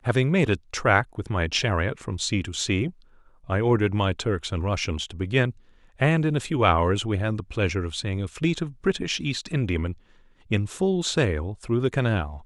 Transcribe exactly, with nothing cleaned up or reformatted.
Having made a track with my chariot from sea to sea, I ordered my Turks and Russians to begin, and in a few hours we had the pleasure of seeing a fleet of British East Indiamen in full sail through the canal.